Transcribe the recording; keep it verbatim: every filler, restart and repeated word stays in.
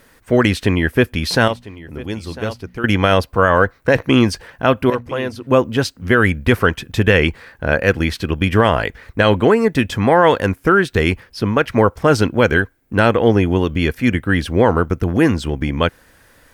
forties to near fifty south, and the winds will gust to thirty miles per hour. That means outdoor plans, well, just very different today. Uh, at least it'll be dry. Now, going into tomorrow and Thursday, some much more pleasant weather. Not only will it be a few degrees warmer, but the winds will be much